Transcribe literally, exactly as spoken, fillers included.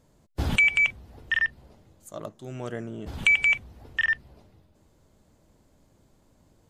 साला तू मोरेनिया